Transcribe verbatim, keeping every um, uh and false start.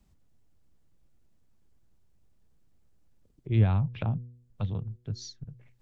Ja, klar. Also das